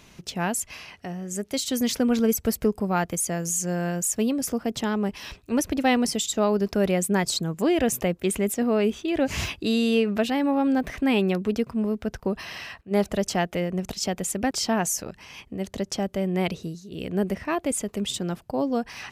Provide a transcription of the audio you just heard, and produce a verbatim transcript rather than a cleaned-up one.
час, за те, що знайшли можливість поспілкуватися з своїми слухачами. Ми сподіваємося, що аудиторія значно виросте після цього ефіру і бажаємо вам натхнення в будь-якому випадку не втрачати, не втрачати себе часу, не втрачати енергії, надихатися тим, що навколо,